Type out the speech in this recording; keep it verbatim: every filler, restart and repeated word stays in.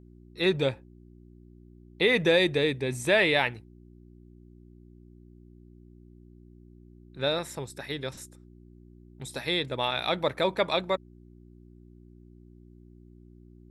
ايه ده؟ ايه ده ايه ده ايه ده ازاي يعني؟ لا يا اسطى، مستحيل يا اسطى. مستحيل، ده مع اكبر كوكب اكبر.